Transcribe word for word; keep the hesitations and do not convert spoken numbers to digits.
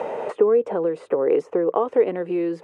Storytellers' Stories through author interviews,